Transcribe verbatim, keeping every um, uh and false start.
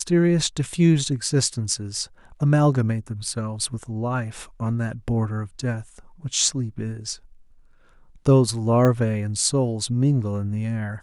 Mysterious, diffused existences amalgamate themselves with life on that border of death which sleep is. Those larvae and souls mingle in the air.